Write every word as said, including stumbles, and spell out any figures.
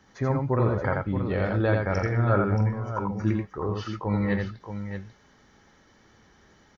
La pasión por la capilla le acarrea algunos conflictos con él.